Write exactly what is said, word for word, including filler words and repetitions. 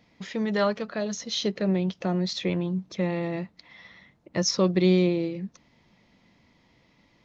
o filme dela que eu quero assistir também, que tá no streaming, que é, é sobre